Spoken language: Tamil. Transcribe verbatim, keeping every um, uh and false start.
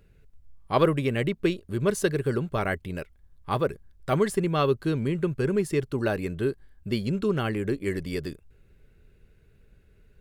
அவருடைய நடிப்பை விமர்சகர்களும் பாராட்டினர், அவர் தமிழ் சினிமாவுக்கு மீண்டும் பெருமை சேர்த்துள்ளார் என்று தி இந்து நாளேடு எழுதியது.